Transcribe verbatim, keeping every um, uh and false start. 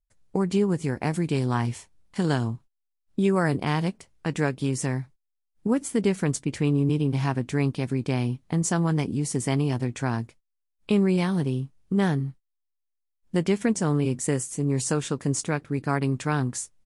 or deal with your everyday life. Hello. You are an addict, a drug user. What's the difference between you needing to have a drink every day and someone that uses any other drug? In reality, none. The difference only exists in your social construct regarding drunks,